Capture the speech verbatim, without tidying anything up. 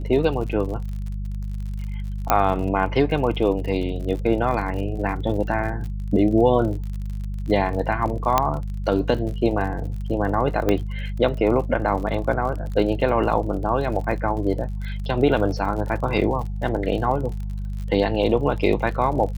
thiếu cái môi trường á. À, mà thiếu cái môi trường thì nhiều khi nó lại làm cho người ta bị quên và người ta không có tự tin khi mà khi mà nói. Tại vì giống kiểu lúc ban đầu mà em có nói đó, tự nhiên cái lâu lâu mình nói ra một hai câu gì đó, chứ không biết là mình sợ người ta có hiểu không, nên mình nghĩ nói luôn. Thì anh nghĩ đúng là kiểu phải có một